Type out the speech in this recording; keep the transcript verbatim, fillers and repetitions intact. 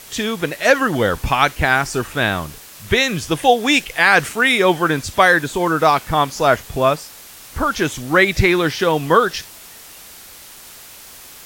YouTube, and everywhere podcasts are found. Binge the full week ad-free over at inspireddisorder.com slash plus. Purchase Ray Taylor Show merch